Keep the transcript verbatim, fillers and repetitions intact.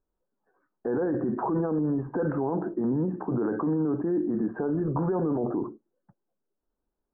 Elle a été première ministre adjointe et ministre de la Communauté et des Services gouvernementaux.